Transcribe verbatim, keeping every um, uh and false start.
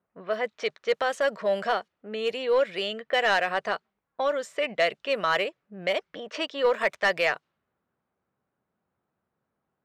वह चिपचिपा सा घोंघा मेरी ओर रेंग कर आ रहा था और उससे डर के मारे मैं पीछे की ओर हटता गया।